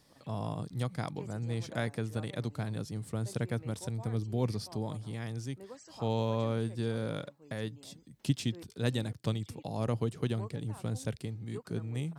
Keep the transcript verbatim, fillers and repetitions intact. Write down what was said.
a nyakába venni, és elkezdeni edukálni az influencereket, mert szerintem ez borzasztóan hiányzik, hogy egy kicsit legyenek tanítva arra, hogy hogyan kell influencerként működni,